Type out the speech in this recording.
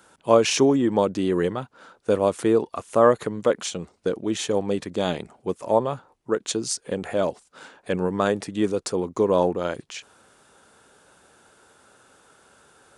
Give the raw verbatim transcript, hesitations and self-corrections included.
I assure you, my dear Emma, that I feel a thorough conviction that we shall meet again, with honour, riches, and health, and remain together till a good old age.